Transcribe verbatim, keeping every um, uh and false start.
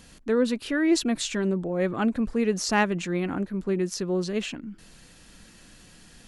There was a curious mixture in the boy of uncompleted savagery and uncompleted civilization.